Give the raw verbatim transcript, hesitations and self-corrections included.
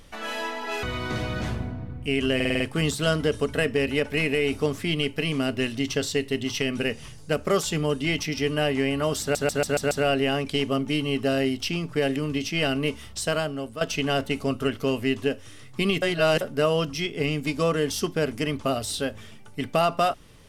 Il Queensland potrebbe riaprire i confini prima del diciassette dicembre. Dal prossimo dieci gennaio in Australia anche i bambini dai cinque agli undici anni saranno vaccinati contro il Covid. In Italia da oggi è in vigore il Super Green Pass. Il Papa